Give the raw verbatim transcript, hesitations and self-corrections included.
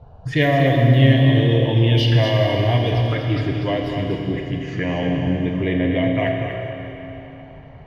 Policja nie omieszka nawet w takiej sytuacji dopuścić się kolejnego ataku.